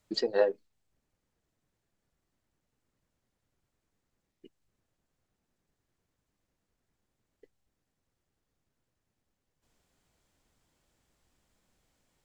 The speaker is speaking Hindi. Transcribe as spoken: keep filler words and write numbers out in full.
से है।